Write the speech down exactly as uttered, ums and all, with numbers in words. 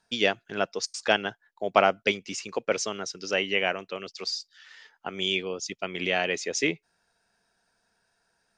en la Toscana, como para veinticinco personas. Entonces ahí llegaron todos nuestros amigos y familiares y así.